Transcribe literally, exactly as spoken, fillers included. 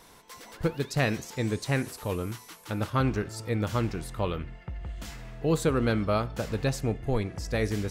Put the tenths in the tenths column and the hundredths in the hundredths column. Also remember that the decimal point stays in the